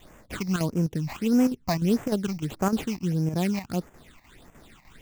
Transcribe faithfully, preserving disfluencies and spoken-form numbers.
Сигнал интенсивный, помехи от других станций и замирание от